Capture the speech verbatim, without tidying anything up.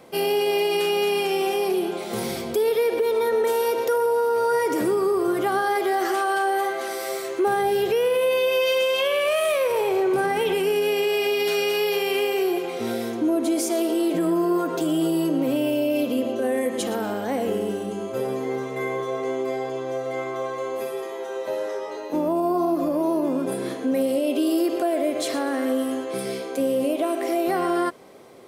तेरा ख्याल